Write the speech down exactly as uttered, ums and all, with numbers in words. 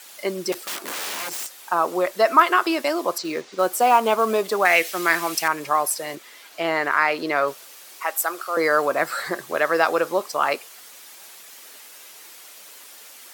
in different ways uh, where that might not be available to you. Let's say I never moved away from my hometown in Charleston, and I, you know, had some career, whatever, whatever that would have looked like.